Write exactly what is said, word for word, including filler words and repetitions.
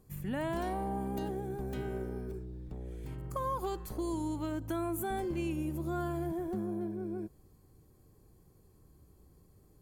Fleurs qu'on retrouve dans un livre.